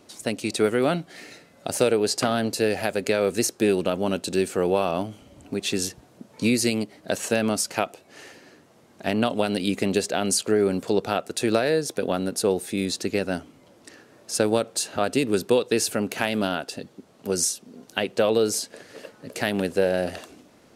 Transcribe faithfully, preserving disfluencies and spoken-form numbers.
Thank you to everyone. I thought it was time to have a go of this build I wanted to do for a while, which is using a thermos cup, and not one that you can just unscrew and pull apart the two layers, but one that's all fused together. So what I did was bought this from Kmart. It was eight dollars. It came with a